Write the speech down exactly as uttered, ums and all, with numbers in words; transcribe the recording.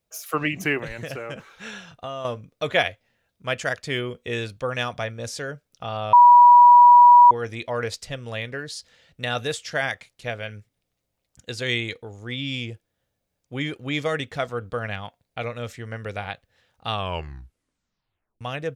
for me too, man. So, um, okay. My track two is Burnout by Misser, uh, or the artist Tim Landers. Now this track, Kevin, is a re, we, we've already covered Burnout. I don't know if you remember that. Um, might have